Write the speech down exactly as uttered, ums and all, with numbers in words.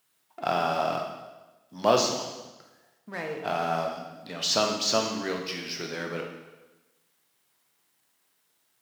uh, Muslim. Right. Uh, you know, some some real Jews were there, but